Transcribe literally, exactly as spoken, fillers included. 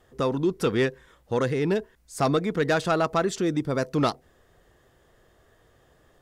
අවුරුදු උත්සවය හොරහේන සමගි ප්‍රජාශාලා පරිශ්‍රයේදී පැවැත්වුණා.